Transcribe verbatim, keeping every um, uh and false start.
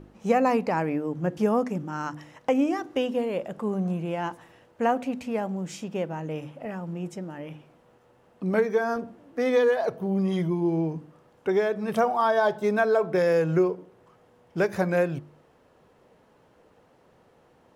ရက်လိုက်တာတွေကိုမပြောခင်မှာအရင်ကပေးခဲ့တဲ့အကူအညီတွေကဘယ်လောက်ထိထိရောက်မှုရှိခဲ့ပါလဲအဲ့ဒါကိုမေးချင်ပါတယ်အမေရိကန်ပေးခဲ့တဲ့အကူအညီကိုတကယ်နှစ်ထောင်အားရကျင်းနဲ့လောက်တယ်လို့လက်ခံတဲ့